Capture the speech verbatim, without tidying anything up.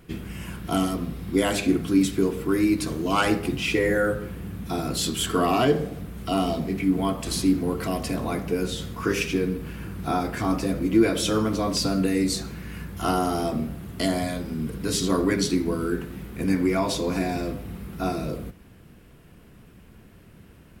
Um, we ask you to please feel free to like and share, uh, subscribe. Um, if you want to see more content like this, Christian uh, content. We do have sermons on Sundays, um, and this is our Wednesday word. And then we also have uh,